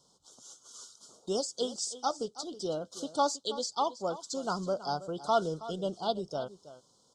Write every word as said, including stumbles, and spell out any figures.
This is a bit trickier because it is awkward to number every column in an editor.